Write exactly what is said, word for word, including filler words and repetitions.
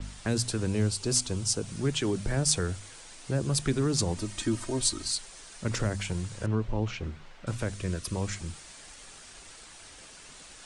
As to the nearest distance at which it would pass her, that must be the result of two forces, attraction and repulsion, affecting its motion.